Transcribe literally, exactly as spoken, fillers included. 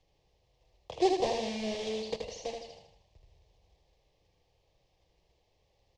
Записать.